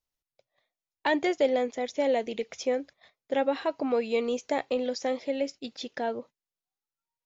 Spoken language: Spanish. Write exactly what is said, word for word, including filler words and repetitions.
Antes de lanzarse a la dirección, trabaja como guionista en Los Ángeles y Chicago.